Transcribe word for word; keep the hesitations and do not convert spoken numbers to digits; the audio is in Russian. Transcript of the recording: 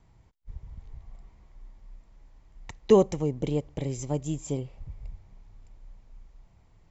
кто твой бред производитель